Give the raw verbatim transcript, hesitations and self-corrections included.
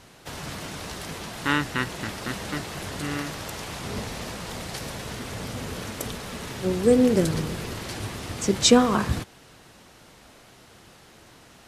The window, it's ajar.